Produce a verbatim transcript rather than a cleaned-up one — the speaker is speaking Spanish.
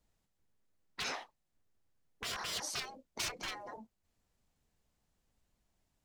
Sí, te entiendo.